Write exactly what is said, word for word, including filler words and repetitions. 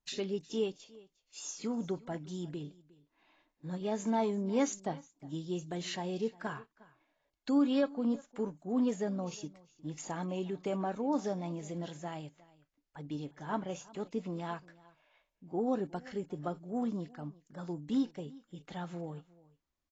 лететь, всюду погибель. Но я знаю место, где есть большая река. Ту реку ни в пургу не заносит, ни в самые лютые морозы она не замерзает. По берегам растет ивняк. Горы покрыты багульником, голубикой и травой.